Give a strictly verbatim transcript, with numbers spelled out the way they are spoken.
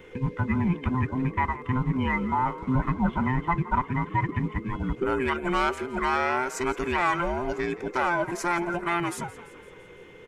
Una figura senatoriale, dei deputati, sanno la nostra